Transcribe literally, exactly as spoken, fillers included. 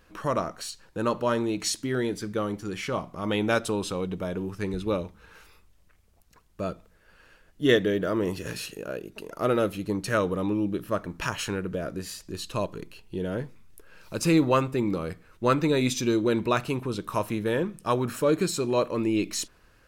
products. They're not buying the experience of going to the shop. I mean, that's also a debatable thing as well. But yeah, dude, I mean, I don't know if you can tell, but I'm a little bit fucking passionate about this this topic, you know? I'll tell you one thing though. One thing I used to do when Black Ink was a coffee van, I would focus a lot on the experience.